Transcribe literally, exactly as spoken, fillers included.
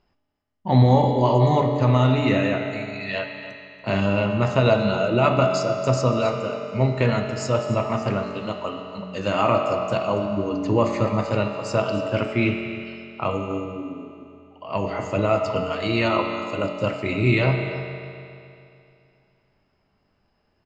أمور وأمور كمالية يعني. آه، مثلا لا بأس أن تصل أنت ممكن أن تستثمر مثلا لنقل، إذا أردت أنت، أو توفر مثلا وسائل ترفيه، أو أو حفلات غنائية أو حفلات ترفيهية.